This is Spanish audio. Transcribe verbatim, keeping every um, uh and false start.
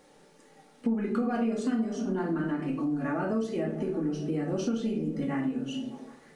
Publicó varios años un almanaque con grabados y artículos piadosos y literarios.